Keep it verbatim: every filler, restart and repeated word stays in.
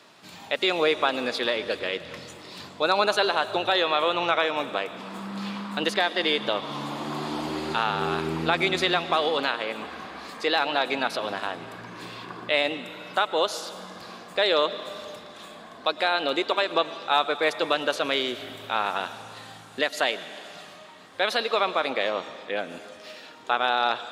Ito yung way paano na sila i-guide. Unang-una sa lahat, kung kayo marunong na kayo mag-bike, ang diskarte dito, uh, lagi nyo silang pauunahin. Sila ang laging nasa unahan. And tapos, kayo, pagka ano, dito kayo uh, pepesto banda sa may uh, left side. Pero sa likuran pa rin kayo. Ayan. Para